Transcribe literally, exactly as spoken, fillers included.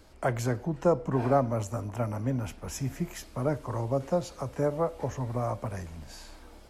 Executa programes d'entrenament específics per a acròbates a terra o sobre aparells.